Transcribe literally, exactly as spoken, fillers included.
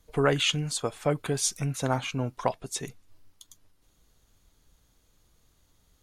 Operations for Focus International Property.